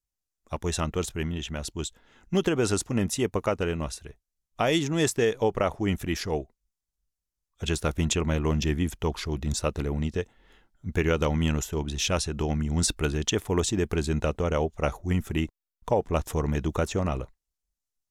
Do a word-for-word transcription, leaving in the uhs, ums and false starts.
Apoi s-a întors spre mine și mi-a spus: nu trebuie să spunem ție păcatele noastre. Aici nu este Oprah Winfrey Show. Acesta fiind cel mai longeviv talk show din Statele Unite, în perioada o mie nouă sute optzeci și șase - două mii unsprezece, folosit de prezentatoarea Oprah Winfrey ca o platformă educațională.